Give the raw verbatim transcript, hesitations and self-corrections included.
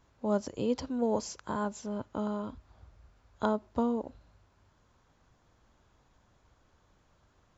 Was it moves as a, a bow?